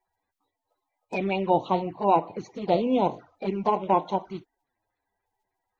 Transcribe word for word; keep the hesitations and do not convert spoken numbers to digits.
Hemengo jainkoak ez dira inor endarlatsatik.